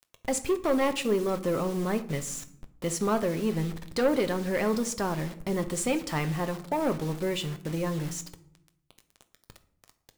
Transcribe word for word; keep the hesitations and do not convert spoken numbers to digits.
As people naturally love their own likeness, this mother even doted on her eldest daughter and at the same time had a horrible aversion for the youngest.